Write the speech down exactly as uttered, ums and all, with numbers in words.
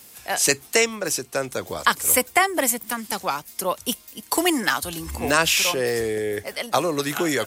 Settembre settantaquattro. Ah, settembre settantaquattro. E, e come è nato l'incontro? Nasce, allora lo dico io,